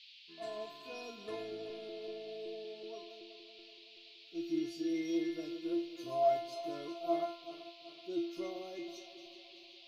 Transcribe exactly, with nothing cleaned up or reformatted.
of the Lord. It is here that the tribes go up, the tribes